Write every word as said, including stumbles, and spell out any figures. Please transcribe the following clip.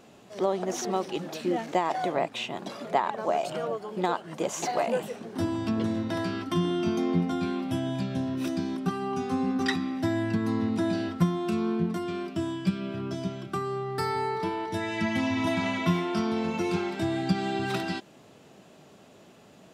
Blowing the smoke into that direction, that way, not this way.